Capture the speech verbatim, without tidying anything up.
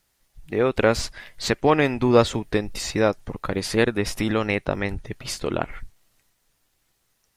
De otras, se pone en duda su autenticidad por carecer de estilo netamente epistolar.